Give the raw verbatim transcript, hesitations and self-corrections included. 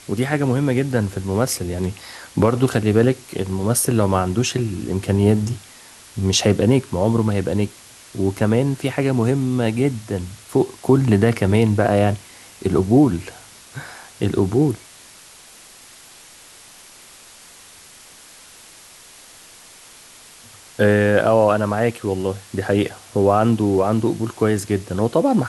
ودي حاجة مهمة جدا في الممثل يعني. برضو خلي بالك الممثل لو ما عندوش الإمكانيات دي مش هيبقى نجم، عمره ما هيبقى نجم. وكمان في حاجة مهمة جدا فوق كل ده كمان بقى يعني، القبول. القبول. اه آه، انا معاكي والله، دي حقيقة، هو عنده عنده قبول كويس جدا. هو طبعا